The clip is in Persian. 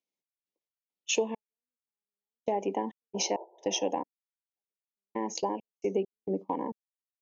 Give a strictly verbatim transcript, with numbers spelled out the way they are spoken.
شوهران جدیداً خیلی شناخته شدن. اصلاً رسیدگی نمی‌کنن.